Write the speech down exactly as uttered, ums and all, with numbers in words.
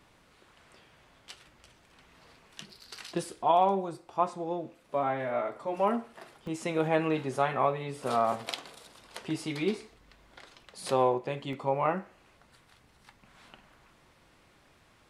This all was possible by uh, Komar. He single-handedly designed all these uh, P C Bs. So thank you, Komar.